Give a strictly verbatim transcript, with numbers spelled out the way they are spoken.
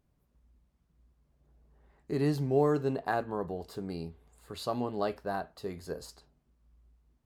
It is more than admirable to me for someone like that to exist.